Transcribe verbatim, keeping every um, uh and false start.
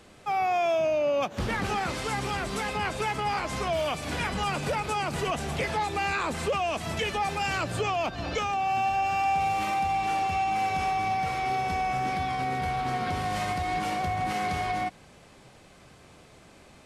É nosso, é nosso, é nosso, é nosso! É nosso, é nosso! Que golaço! Que golaço! Gol!